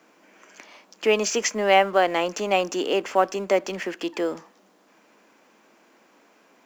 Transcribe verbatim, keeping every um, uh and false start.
twenty-sixth November nineteen ninety-eight, fourteen thirteen fifty-two.